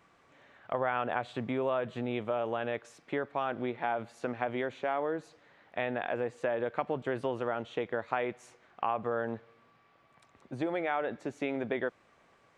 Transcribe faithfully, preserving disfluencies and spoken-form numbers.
Around Ashtabula, Geneva, Lenox, Pierpont, we have some heavier showers. And as I said, a couple drizzles around Shaker Heights, Auburn. Zooming out to seeing the bigger